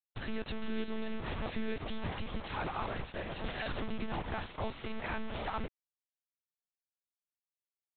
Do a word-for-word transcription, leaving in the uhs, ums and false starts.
Kreative Lösungen für die digitale Arbeitswelt. Erst genau das aussehen kann, damit